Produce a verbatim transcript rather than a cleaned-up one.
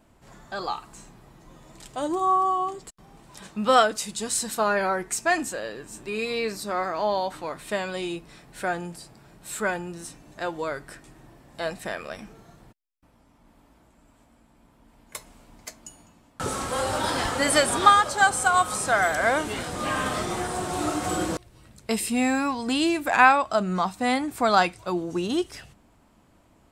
A lot. A lot! But to justify our expenses, these are all for family, friends, friends at work, and family. This is matcha soft serve. If you leave out a muffin for like a week,